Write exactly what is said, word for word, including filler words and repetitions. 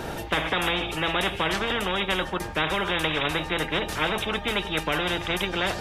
தட்டம்மை இந்த மாதிரி பல்வேறு நோய்களை குறித்து தகவல்கள் இன்னைக்கு வந்துகிட்டே இருக்கு. அதை குறித்து இன்னைக்கு பல்வேறு செய்திகளை